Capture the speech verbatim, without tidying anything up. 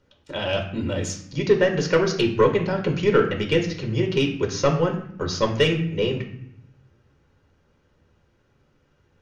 Uh, nice. Yuta then discovers a broken down computer and begins to communicate with someone or something named